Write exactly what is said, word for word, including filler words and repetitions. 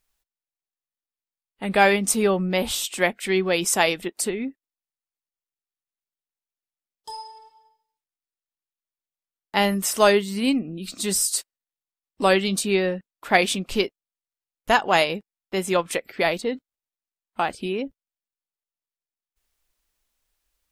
and go into your mesh directory where you saved it to. And load it in. You can just load it into your creation kit that way. There's the object created right here.